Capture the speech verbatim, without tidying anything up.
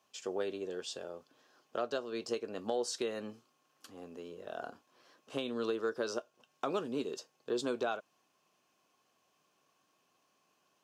extra weight either. So, but I'll definitely be taking the Moleskin and the uh, pain reliever because I'm going to need it. There's no doubt.